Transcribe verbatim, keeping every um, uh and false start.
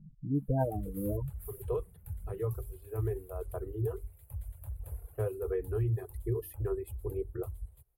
Literal. Amb tot, allò que precisament la determina que esdevé no inactiu sinó disponible.